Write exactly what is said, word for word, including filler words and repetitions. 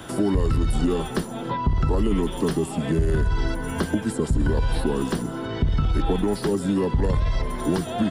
Pola jodi a, parler notre tendance qui gagne, ou qui ça c'est rap choisi. Et pendant on choisit rap là, on